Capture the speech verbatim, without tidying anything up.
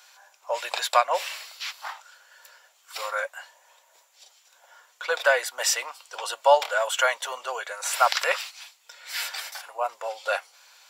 holding this panel. Got it. Clip there is missing. There was a bolt there. I was trying to undo it and snapped it. And one bolt there.